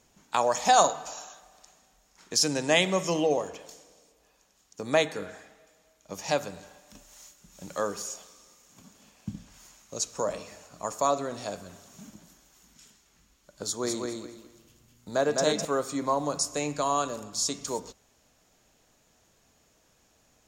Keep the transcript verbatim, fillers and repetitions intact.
Our help is in the name of the Lord, the maker of heaven and earth. Let's pray. Our Father in heaven, as we, as we meditate, meditate for a few moments, think on and seek to apply